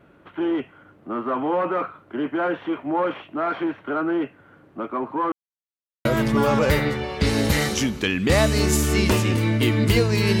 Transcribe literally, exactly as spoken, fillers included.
На заводах, крепящих мощь нашей страны, на колхозах. Джентльмены Сити и милые